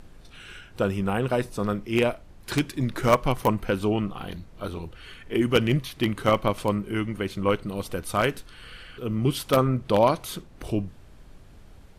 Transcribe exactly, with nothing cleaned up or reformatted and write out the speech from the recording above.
dann hineinreißt, sondern er tritt in Körper von Personen ein. Also er übernimmt den Körper von irgendwelchen Leuten aus der Zeit, muss dann dort probieren,